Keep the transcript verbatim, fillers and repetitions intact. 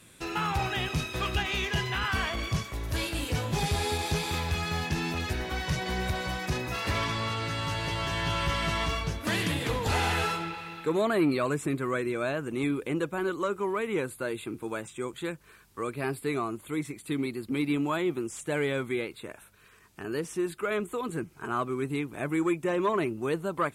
Good morning, you're listening to Radio Air, the new independent local radio station for West Yorkshire, broadcasting on three sixty-two metres medium wave and stereo V H F. And this is Graham Thornton, and I'll be with you every weekday morning with the breakfast.